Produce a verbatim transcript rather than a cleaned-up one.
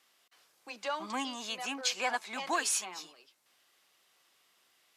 Мы не едим членов любой семьи.